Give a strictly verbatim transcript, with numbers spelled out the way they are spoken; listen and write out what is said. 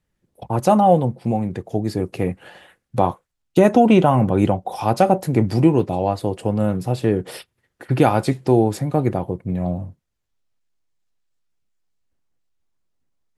과자 나오는 구멍인데 거기서 이렇게 막 깨돌이랑 막 이런 과자 같은 게 무료로 나와서 저는 사실 그게 아직도 생각이 나거든요.